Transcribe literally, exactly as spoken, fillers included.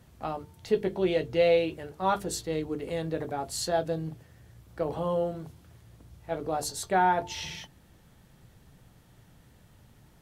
Um, typically a day, an office day, would end at about seven, go home, have a glass of scotch,